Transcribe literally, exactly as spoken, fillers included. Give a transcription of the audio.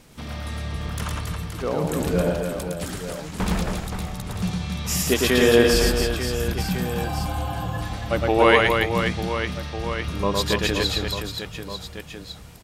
Don't do that. Don't do that. Stitches. Stitches. Stitches. My boy. My boy. My boy. My boy. Love stitches. Stitches. Stitches. Love stitches.